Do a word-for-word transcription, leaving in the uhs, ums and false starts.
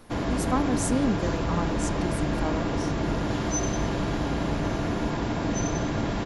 These farmers seem very honest, decent fellows.